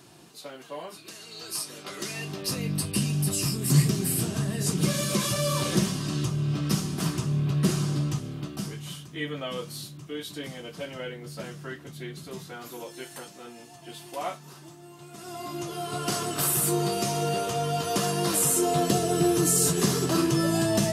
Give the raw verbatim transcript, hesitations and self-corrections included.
At the same time. Which, even though it's boosting and attenuating the same frequency, it still sounds a lot different than just flat.